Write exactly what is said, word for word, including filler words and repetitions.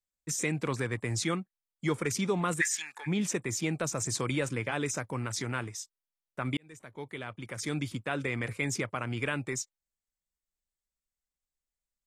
centros de detención y ofrecido más de cinco mil setecientas asesorías legales a connacionales. También destacó que la aplicación digital de emergencia para migrantes